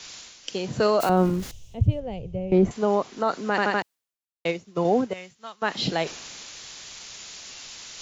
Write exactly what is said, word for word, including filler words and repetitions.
Okay, so um, I feel like there is no not much. There is no. There is not much like